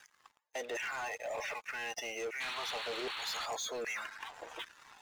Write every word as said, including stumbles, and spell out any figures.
at the height of prosperity, every member of the group was a household name.